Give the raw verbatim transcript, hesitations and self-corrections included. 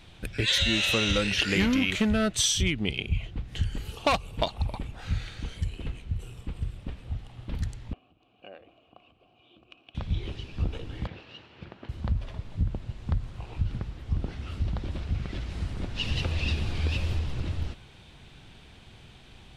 Excuse for lunch, lady. You cannot see me. Ha ha ha.